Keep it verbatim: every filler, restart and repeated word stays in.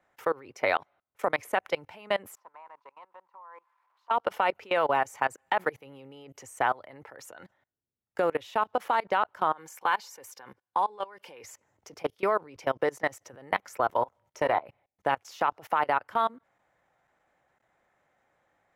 for retail. From accepting payments to managing inventory, Shopify P O S has everything you need to sell in person. Go to shopify.com slash system, all lowercase, to take your retail business to the next level today. That's shopify dot com